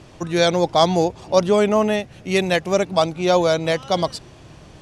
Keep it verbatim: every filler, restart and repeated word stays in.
जो है ना वो कम हो और जो इन्होंने ये नेटवर्क बंद किया हुआ है, नेट का मकसद